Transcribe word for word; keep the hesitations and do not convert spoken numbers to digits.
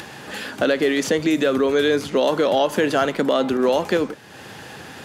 हालांकि रिसेंटली जब Roman Reigns raw के ऑफ एयर जाने के बाद रॉ के